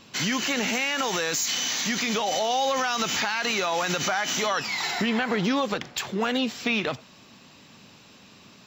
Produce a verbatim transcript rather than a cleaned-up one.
You can handle this. You can go all around the patio and the backyard. Remember, you have a twenty feet of